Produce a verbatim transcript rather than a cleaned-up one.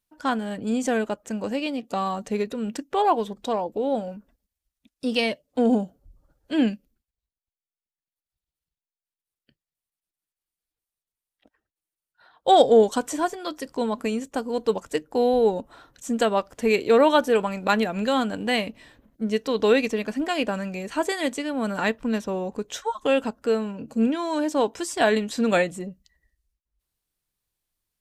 하는 이니셜 같은 거 새기니까 되게 좀 특별하고 좋더라고. 이게, 어, 응, 어, 어, 같이 사진도 찍고, 막 그 인스타 그것도 막 찍고, 진짜 막 되게 여러 가지로 막 많이 남겨놨는데, 이제 또 너 얘기 들으니까 생각이 나는 게 사진을 찍으면은 아이폰에서 그 추억을 가끔 공유해서 푸시 알림 주는 거 알지?